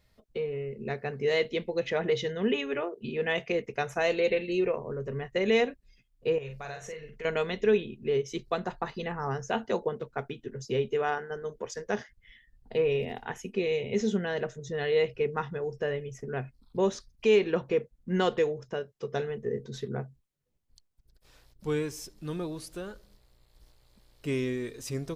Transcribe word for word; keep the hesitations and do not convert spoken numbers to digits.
eh, la cantidad de tiempo que llevas leyendo un libro, y una vez que te cansás de leer el libro o lo terminaste de leer, eh, parás el cronómetro y le decís cuántas páginas avanzaste o cuántos capítulos, y ahí te van dando un porcentaje. Eh, así que esa es una de las funcionalidades que más me gusta de mi celular. ¿Vos qué es lo que no te gusta totalmente de tu celular? Pues no me gusta que siento